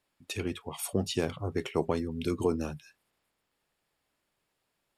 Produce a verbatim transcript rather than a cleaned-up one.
territoire frontière avec le royaume de Grenade.